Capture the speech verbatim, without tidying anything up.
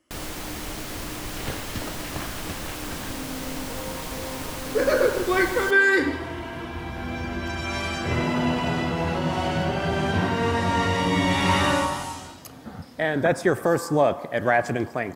Wait for me! And that's your first look at Ratchet and Clank.